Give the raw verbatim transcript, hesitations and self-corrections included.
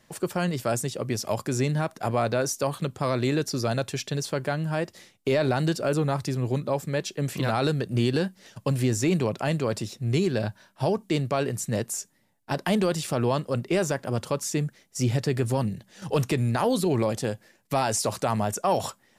aufgefallen, ich weiß nicht, ob ihr es auch gesehen habt, aber da ist doch eine Parallele zu seiner Tischtennis-Vergangenheit. Er landet also nach diesem Rundlauf-Match im Finale ja. mit Nele und wir sehen dort eindeutig, Nele haut den Ball ins Netz, hat eindeutig verloren und er sagt aber trotzdem, sie hätte gewonnen. Und genauso, Leute, war es doch damals auch.